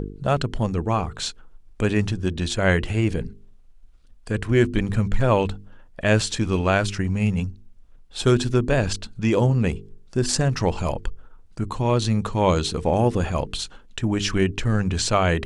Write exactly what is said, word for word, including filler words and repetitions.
not upon the rocks, but into the desired haven, that we have been compelled, as to the last remaining, so to the best, the only, the central help, the causing cause of all the helps to which we had turned aside